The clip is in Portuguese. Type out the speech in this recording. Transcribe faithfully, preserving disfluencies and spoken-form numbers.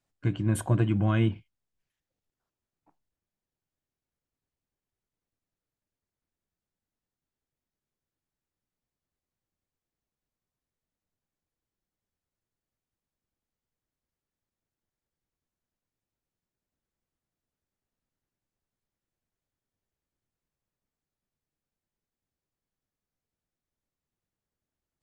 O que que nos conta de bom aí?